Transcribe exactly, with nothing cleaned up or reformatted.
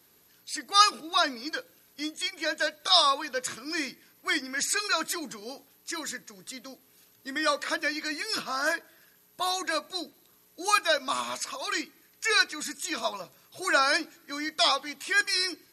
是关乎万民的。因今天在大卫的城内为你们生了救主，就是主基督。你们要看见一个婴孩包着布窝在马槽里，这就是记号了。忽然有一大队天兵